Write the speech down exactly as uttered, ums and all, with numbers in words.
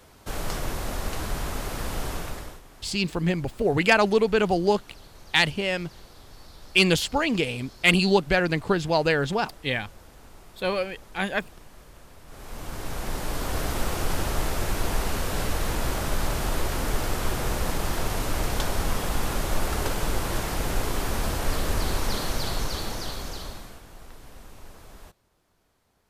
Seen from him before. We got a little bit of a look at him in the spring game, and he looked better than Criswell there as well. Yeah. So, I, I, I